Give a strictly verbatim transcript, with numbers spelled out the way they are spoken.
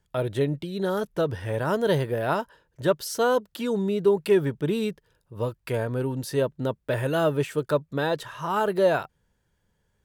Argentina तब हैरान रह गया जब सबकी उम्मीदों के विपरीत वह कैमरून से अपना पहला विश्व कप मैच हार गया।